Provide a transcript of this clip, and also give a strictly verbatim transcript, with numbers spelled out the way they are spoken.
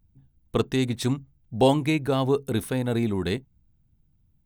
പ്രത്യേകിച്ചും ബൊംഗൈഗാവ് റിഫൈനറിയിലൂടെ